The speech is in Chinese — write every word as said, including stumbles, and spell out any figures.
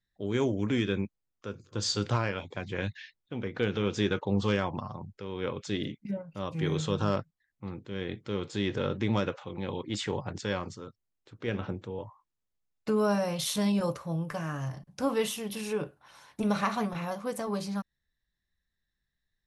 无忧无虑的的的时代了，感觉就每个人都有自己的工作要忙，都有自己呃，比如说对，他嗯对，都有自己的另外的朋友一起玩，这样子就变了很多。对，深有同感。特别是就是你们还好，你们还会在微信上。